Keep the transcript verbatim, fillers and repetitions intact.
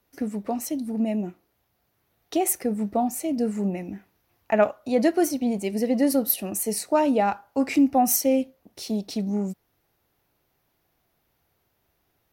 que vous pensez de vous-même ? Qu'est-ce que vous pensez de vous-même ? Alors, il y a deux possibilités, vous avez deux options. C'est soit il n'y a aucune pensée qui, qui vous